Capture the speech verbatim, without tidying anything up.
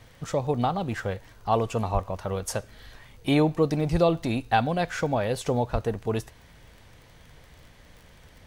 সহ নানা বিষয়ে আলোচনা হওয়ার কথা রয়েছে। ইউ প্রতিনিধি দলটি এমন এক সময়ে শ্রম খাতের পরিস্থিতি